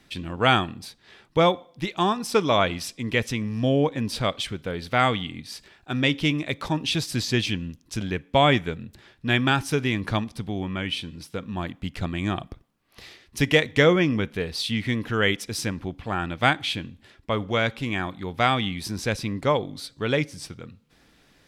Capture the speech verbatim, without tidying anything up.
around? Well, the answer lies in getting more in touch with those values and making a conscious decision to live by them, no matter the uncomfortable emotions that might be coming up. To get going with this, you can create a simple plan of action by working out your values and setting goals related to them.